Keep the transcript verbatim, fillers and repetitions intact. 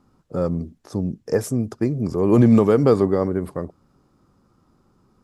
ähm, zum Essen trinken soll. Und im November sogar mit dem Frank.